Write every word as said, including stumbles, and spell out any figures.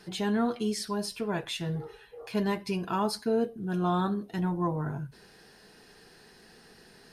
a general east-west direction connecting Osgood, Milan and Aurora.